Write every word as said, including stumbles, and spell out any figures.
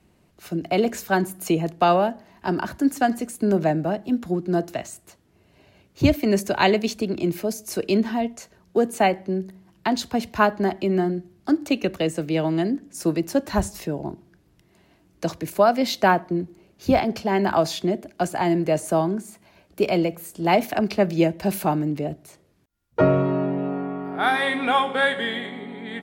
Von Alex Franz Zehetbauer am achtundzwanzigsten November im Brut Nordwest. Hier findest du alle wichtigen Infos zu Inhalt, Uhrzeiten, AnsprechpartnerInnen und Ticketreservierungen sowie zur Tastführung. Doch bevor wir starten, hier ein kleiner Ausschnitt aus einem der Songs, die Alex live am Klavier performen wird. I know, baby.